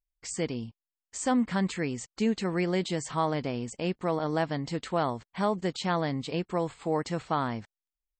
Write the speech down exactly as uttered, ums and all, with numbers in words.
City. Some countries, due to religious holidays April eleventh to twelfth, held the challenge April fourth to fifth.